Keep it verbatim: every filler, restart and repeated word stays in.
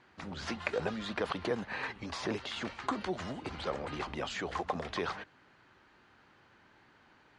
Musique, la musique africaine, une sélection que pour vous, et nous allons lire bien sûr vos commentaires.